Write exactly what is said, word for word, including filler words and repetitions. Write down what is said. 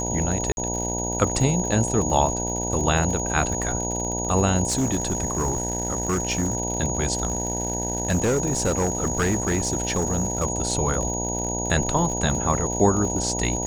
united, obtained as their lot the land of Attica, a land suited to the growth of virtue and wisdom. And there they settled a brave race of children of the soil, and taught them how to order the state